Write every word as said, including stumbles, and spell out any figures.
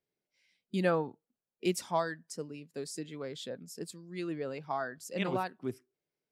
you know, it's hard to leave those situations. It's really, really hard. And you know, a lot with, with